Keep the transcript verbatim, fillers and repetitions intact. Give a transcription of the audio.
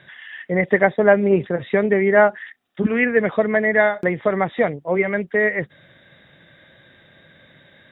en este caso la administración debiera fluir de mejor manera la información. Obviamente es